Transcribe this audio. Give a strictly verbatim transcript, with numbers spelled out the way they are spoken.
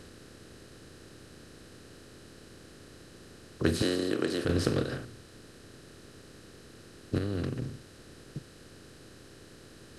微积微积分什么的，嗯。